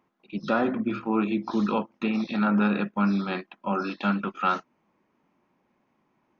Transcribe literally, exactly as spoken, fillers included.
He died before he could obtain another appointment or return to France.